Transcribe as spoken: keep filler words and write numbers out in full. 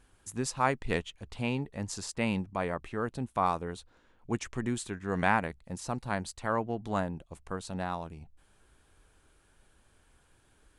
This high pitch attained and sustained by our Puritan fathers, which produced a dramatic and sometimes terrible blend of personality.